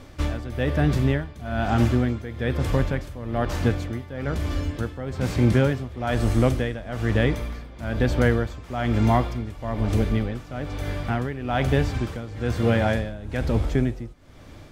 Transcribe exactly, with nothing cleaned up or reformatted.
As a data engineer, uh, I'm doing big data projects for a large Dutch retailer. We're processing billions of lines of log data every day. Uh, this way we're supplying the marketing department with new insights. And I really like this because this way I uh, get the opportunity